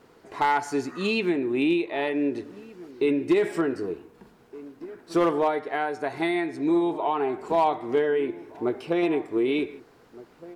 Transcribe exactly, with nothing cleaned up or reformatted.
passes evenly and indifferently. Sort of like as the hands move on a clock very mechanically,